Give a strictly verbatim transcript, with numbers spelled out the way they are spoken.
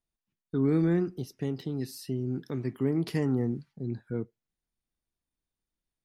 A woman is painting a scene on the Grand Canyon and her